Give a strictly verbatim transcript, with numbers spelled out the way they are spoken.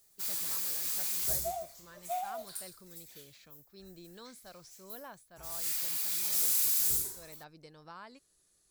che avevamo lanciato un paio di settimane fa, Motel Communication, quindi non sarò sola, sarò in compagnia del co-conduttore Davide Novali